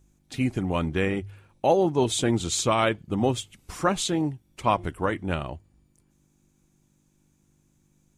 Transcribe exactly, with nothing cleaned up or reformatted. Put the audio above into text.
teeth in one day. All of those things aside, the most pressing topic right now